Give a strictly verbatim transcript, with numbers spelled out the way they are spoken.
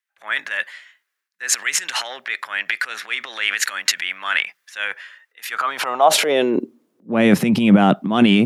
point that there's a reason to hold Bitcoin because we believe it's going to be money. So if you're coming from an Austrian way of thinking about money,